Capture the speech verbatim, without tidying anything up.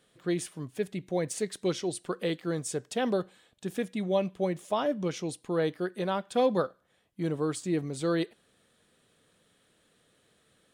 increased from fifty point six bushels per acre in September to fifty-one point five bushels per acre in October. University of Missouri